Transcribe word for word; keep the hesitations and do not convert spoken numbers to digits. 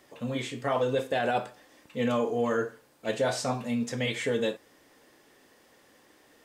and we should probably lift that up, you know, or adjust something to make sure that